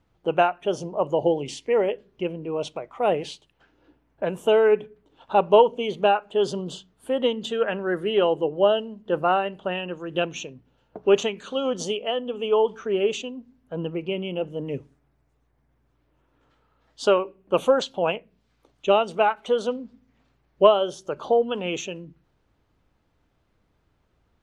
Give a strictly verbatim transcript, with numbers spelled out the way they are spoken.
the baptism of the Holy Spirit given to us by Christ. And third, how both these baptisms fit into and reveal the one divine plan of redemption, which includes the end of the old creation and the beginning of the new. So the first point, John's baptism was the culmination